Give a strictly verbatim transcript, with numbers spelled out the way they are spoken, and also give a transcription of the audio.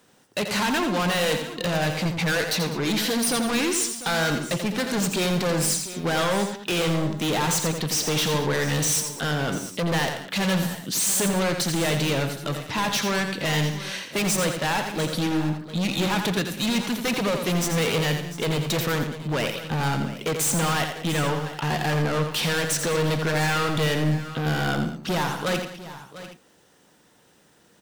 I kind of want to uh, compare it to Reef in some ways. Um, I think that this game does well in the aspect of spatial awareness, um, and that kind of similar to the idea of, of patchwork and things like that. Like you, you, you have to put, you have to think about things in a in a, in a different way. Um, it's not, you know, I, I don't know, carrots go in the ground and um, yeah, like.